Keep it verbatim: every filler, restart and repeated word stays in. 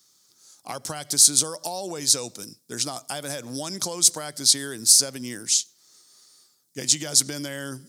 Our practices are always open. There's not, I haven't had one closed practice here in seven years. Guys, you guys have been there